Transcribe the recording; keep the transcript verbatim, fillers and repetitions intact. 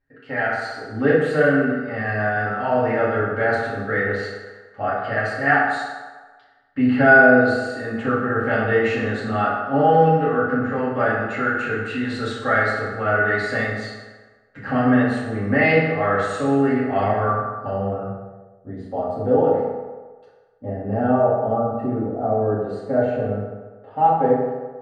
Podcasts, Libsyn, and all the other best and greatest podcast apps. Because Interpreter Foundation is not owned or controlled by the Church of Jesus Christ of Latter-day Saints, the comments we make are solely our own responsibility. And now on to our discussion topic.